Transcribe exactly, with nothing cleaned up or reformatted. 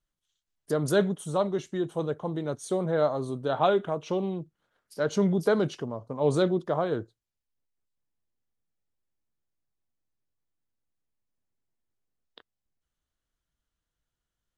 Die haben sehr gut zusammengespielt von der Kombination her. Also der Hulk hat schon, der hat schon gut Damage gemacht und auch sehr gut geheilt.